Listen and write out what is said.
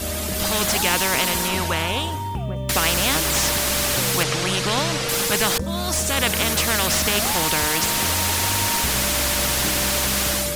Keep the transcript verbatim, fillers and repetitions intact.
pull together in a new way with finance, with legal, with a whole set of internal stakeholders